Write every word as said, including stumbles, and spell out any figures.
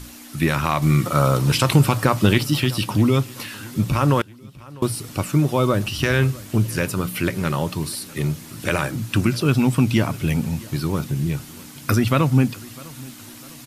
Wir haben äh, eine Stadtrundfahrt gehabt, eine richtig, richtig coole. Ein paar neue Parfümräuber in Kichellen und seltsame Flecken an Autos in Wellheim. Du willst doch jetzt nur von dir ablenken. Wieso? Was mit mir? Also ich war doch mit